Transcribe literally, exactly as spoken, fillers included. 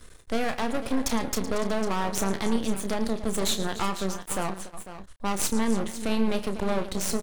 They are ever content to build their lives on any incidental position that offers itself, whilst men would fain make a globe to soar